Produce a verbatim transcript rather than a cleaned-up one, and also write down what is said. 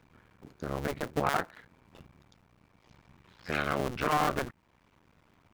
Then I'll make it black. And I will draw the